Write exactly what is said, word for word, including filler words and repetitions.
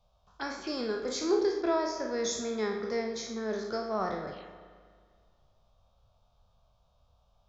Афина, почему ты сбрасываешь меня, когда я начинаю разговаривать?